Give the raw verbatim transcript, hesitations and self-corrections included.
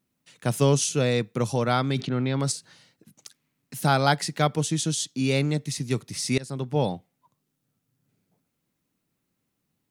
καθώς ε, προχωράμε, η κοινωνία μας θα αλλάξει κάπως ίσως η έννοια της ιδιοκτησίας, να το πω.